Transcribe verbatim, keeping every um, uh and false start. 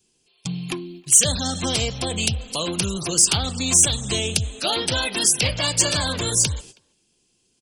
जहाँ भए पनि पाउनुहोस् हामी सँगै कल गर्नुहोस् डेटा चलाउनुहोस्